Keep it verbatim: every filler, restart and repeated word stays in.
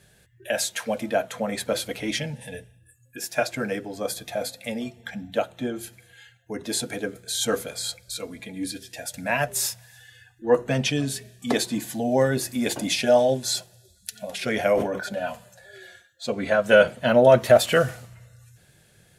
S twenty point twenty specification, and it, this tester enables us to test any conductive or dissipative surface. So we can use it to test mats, workbenches, E S D floors, E S D shelves. I'll show you how it works now. So we have the analog tester.